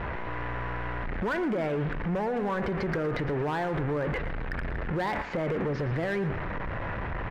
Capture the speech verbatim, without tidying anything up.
One day, Mole wanted to go to the Wild Wood. Rat said it was a very